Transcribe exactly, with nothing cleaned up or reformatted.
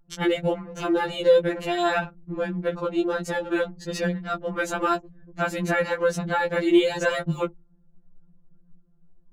งานนี้ผมทำหน้าที่เดินเป็นแค่เหมือนเป็นคนที่มาแจ้งเรื่องเฉยๆครับผมไม่สามารถตัดสินใจแทนบริษัทได้แต่ที่นี่ให้ใจพูด